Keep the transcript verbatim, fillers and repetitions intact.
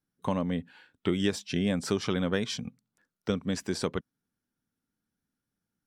economy to E S G and social innovation. Don't miss this opportunity.